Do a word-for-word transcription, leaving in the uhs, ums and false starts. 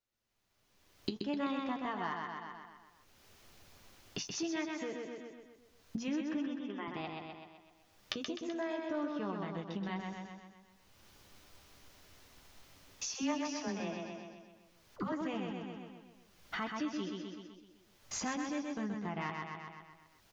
いけない方はしちがつじゅうくにちまで期日前投票ができます。市役所でごぜんはちじさんじゅっぷんから